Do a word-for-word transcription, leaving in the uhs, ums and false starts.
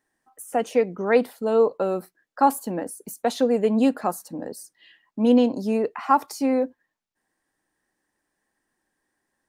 such a great flow of customers, especially the new customers, meaning you have to